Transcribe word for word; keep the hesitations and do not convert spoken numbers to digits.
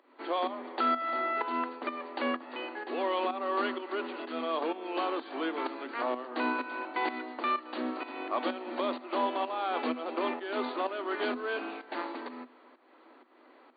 Wore a lot of wrinkled breeches and a whole lot of sleeping in the car. I've been busted all my life and I don't guess I'll ever get rich.